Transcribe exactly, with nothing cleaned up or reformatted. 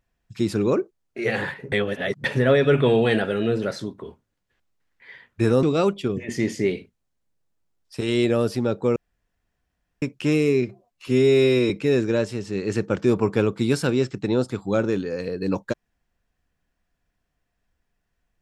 ¿Que hizo el gol? Ya, eh, bueno, ahí te la voy a ver como buena, pero no es Brazuco. ¿De dónde? Gaucho. Sí, sí, sí. Sí, no, sí me acuerdo. Qué, qué, qué, qué desgracia ese, ese partido, porque lo que yo sabía es que teníamos que jugar del, eh, de local.